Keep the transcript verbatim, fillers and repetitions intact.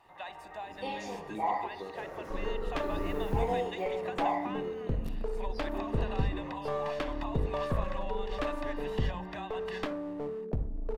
Gleich zu deinem Mist ist die Peinlichkeit von Bild scheinbar immer noch ein richtig krasser Punch. Smoke mit Faust an einem Ohr, pausenlos verloren und das wird sich hier auch garantiert.